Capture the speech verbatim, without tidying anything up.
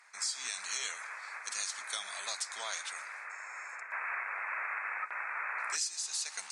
See, and here it has become a lot quieter. This is the second